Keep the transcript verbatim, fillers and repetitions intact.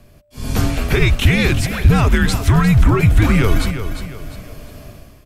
Hey kids, now there's three great videos.